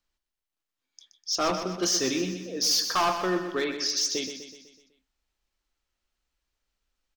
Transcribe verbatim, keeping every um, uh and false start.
South of the city is Copper Breaks State.